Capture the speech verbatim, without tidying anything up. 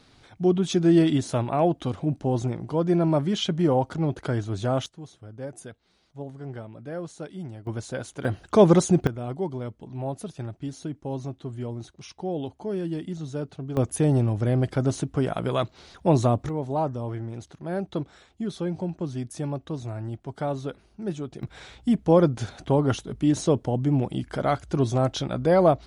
Budući da je i sam autor u poznijim godinama više bio okrenut ka izvođaštvu svoje dece, Wolfganga Amadeusa i njegove sestre. Kao vrsni pedagog, Leopold Mozart je napisao i poznatu violinsku školu, koja je izuzetno bila cijenjena u vreme kada se pojavila. On zapravo vlada ovim instrumentom i u svojim kompozicijama to znanje i pokazuje. Međutim, i pored toga što je pisao po obimu i karakteru značajna dela,